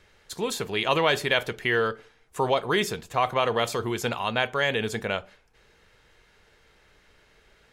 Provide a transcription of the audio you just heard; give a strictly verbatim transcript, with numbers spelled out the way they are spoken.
exclusively. Otherwise, he'd have to appear for what reason? To talk about a wrestler who isn't on that brand and isn't going to